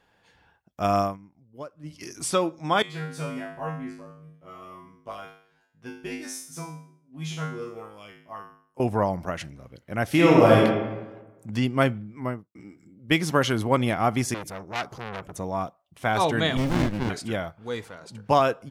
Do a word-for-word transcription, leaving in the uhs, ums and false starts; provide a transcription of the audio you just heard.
Um, what? The, so my so yeah, Bartleby is Bartleby. Um, but the biggest. So we should talk a little more like our overall impressions of it, and I feel like the my my biggest impression is one. Yeah, obviously it's a lot cleaner up. It's a lot faster. Oh man, even, faster. Yeah, way faster. But